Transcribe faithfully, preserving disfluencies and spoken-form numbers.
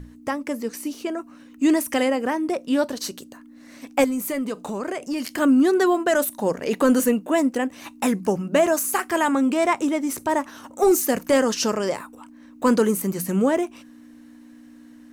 tanques de oxígeno y una escalera grande y otra chiquita. El incendio corre y el camión de bomberos corre, y cuando se encuentran, el bombero saca la manguera y le dispara un certero chorro de agua. Cuando el incendio se muere,